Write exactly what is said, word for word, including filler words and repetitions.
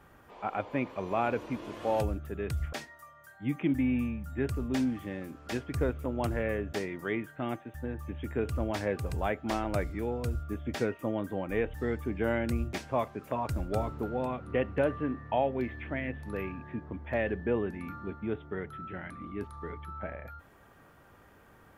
I think a lot of people fall into this trap. You can be disillusioned just because someone has a raised consciousness, just because someone has a like mind like yours, just because someone's on their spiritual journey, they talk the talk and walk the walk. That doesn't always translate to compatibility with your spiritual journey, your spiritual path.